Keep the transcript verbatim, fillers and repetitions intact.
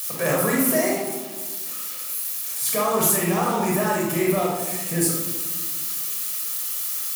of everything? Scholars say not only that, he gave up his